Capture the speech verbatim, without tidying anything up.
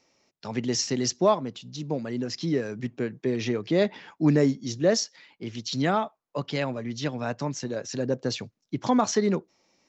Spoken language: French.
tu as envie de laisser l'espoir, mais tu te dis, bon, Malinowski, euh, but P S G, ok. Unai, il se blesse. Et Vitinha, ok, on va lui dire, on va attendre, c'est la, c'est l'adaptation. Il prend Marcelino.